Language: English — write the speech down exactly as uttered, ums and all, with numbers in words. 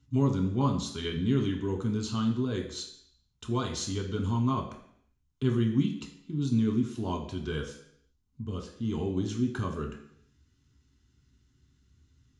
More than once they had nearly broken his hind legs. Twice he had been hung up. Every week he was nearly flogged to death, but he always recovered.